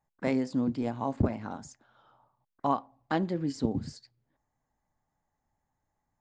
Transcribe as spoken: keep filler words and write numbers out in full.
Beyers Naudé halfway house are under-resourced.